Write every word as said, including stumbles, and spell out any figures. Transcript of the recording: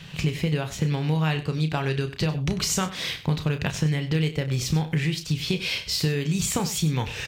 Les faits de harcèlement moral commis par le docteur Bouxin contre le personnel de l'établissement justifiaient ce licenciement.